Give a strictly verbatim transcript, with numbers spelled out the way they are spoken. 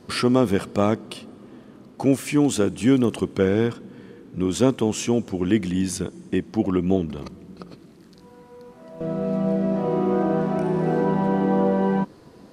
Chemin vers Pâques, confions à Dieu notre Père nos intentions pour l'Église et pour le monde.